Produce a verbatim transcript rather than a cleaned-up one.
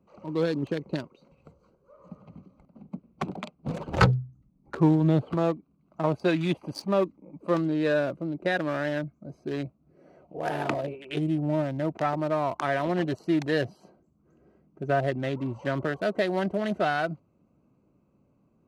I'll go ahead and check temps. Cool, no smoke. I was so used to smoke from the uh, from the catamaran. Let's see. Wow, eighty-one, no problem at all. All right, I wanted to see this because I had made these jumpers. Okay, one twenty-five.